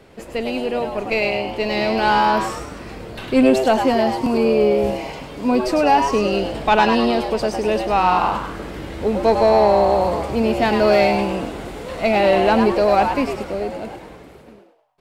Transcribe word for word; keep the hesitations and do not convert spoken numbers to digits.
Este libro porque tiene unas ilustraciones muy, muy chulas y para niños pues así les va un poco iniciando en, en el ámbito artístico.